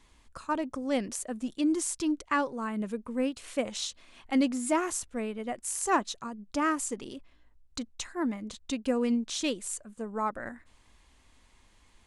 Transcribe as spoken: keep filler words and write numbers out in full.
caught a glimpse of the indistinct outline of a great fish, and, exasperated at such audacity, determined to go in chase of the robber.